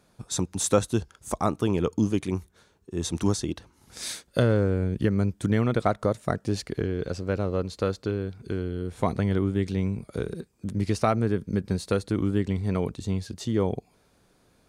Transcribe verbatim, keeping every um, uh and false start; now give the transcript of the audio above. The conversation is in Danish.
som den største forandring eller udvikling, øh, som du har set? Øh, jamen, du nævner det ret godt faktisk, øh, altså hvad der har været den største øh, forandring eller udvikling. Øh, vi kan starte med, det, med den største udvikling hen over de seneste ti år.